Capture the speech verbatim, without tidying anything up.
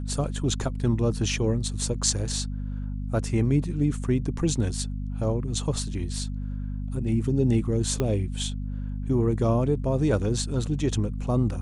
Such was Captain Blood's assurance of success that he immediately freed the prisoners held as hostages, and even the negro slaves, who were regarded by the others as legitimate plunder.